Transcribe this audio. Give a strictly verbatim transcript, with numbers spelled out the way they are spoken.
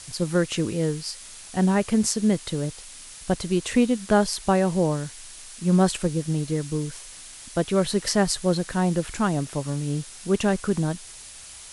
So virtue is, and I can submit to it, but to be treated thus by a whore, you must forgive me, dear Booth, but your success was a kind of triumph over me, which I could not